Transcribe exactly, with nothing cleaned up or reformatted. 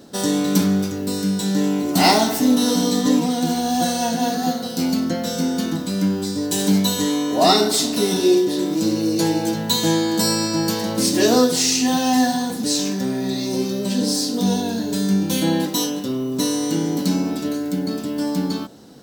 After a while, once you came to me, still shy of the strangest smile.